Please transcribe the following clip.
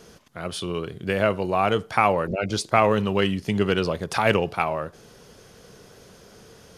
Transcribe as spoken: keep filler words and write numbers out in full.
Absolutely. They have a lot of power, not just power in the way you think of it as like a title power.